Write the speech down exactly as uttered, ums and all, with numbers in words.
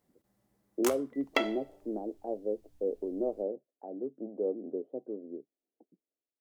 L'altitude maximale avec est au nord-est, à l'oppidum de Châteauvieux.